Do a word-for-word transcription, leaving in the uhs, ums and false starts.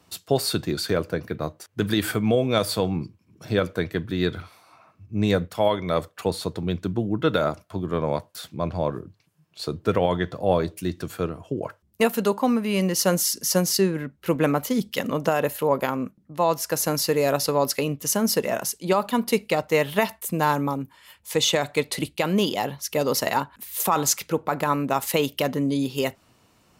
positives helt enkelt. Att det blir för många som helt enkelt blir nedtagna trots att de inte borde det på grund av att man har så dragit A I lite för hårt. Ja, för då kommer vi in i cens- censurproblematiken och där är frågan vad ska censureras och vad ska inte censureras. Jag kan tycka att det är rätt när man försöker trycka ner, ska jag då säga, falsk propaganda, fejkade nyheter.